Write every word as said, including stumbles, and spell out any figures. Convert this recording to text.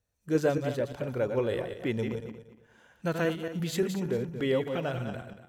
गोजाम बिजाब फानग्रा गलाया बेनोमोन, नाथाय बिसोर बुंदों बेयाव फाना होनना।